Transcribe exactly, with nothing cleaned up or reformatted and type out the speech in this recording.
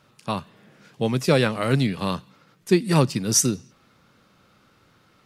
啊，我们教养儿女哈、啊，最要紧的是